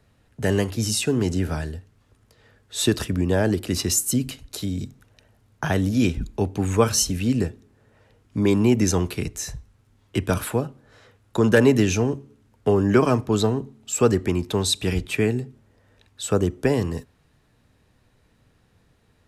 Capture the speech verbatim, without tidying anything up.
Dans l'Inquisition médiévale, ce tribunal ecclésiastique qui, allié au pouvoir civil, menait des enquêtes et parfois condamnait des gens en leur imposant soit des pénitences spirituelles, soit des peines.